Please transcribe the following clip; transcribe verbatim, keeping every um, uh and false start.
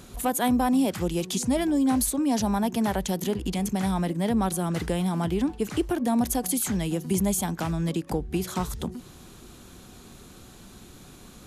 Կապված այն բանի հետ, որ երգիչները նույն ամսում միաժամանակ են առաջադրել իրենց մենահամերգները մարզահամերգային համալիրում եւ իբր դա մրցակցություն է եւ բիզնեսյան կանոնների կոպիտ խախտում։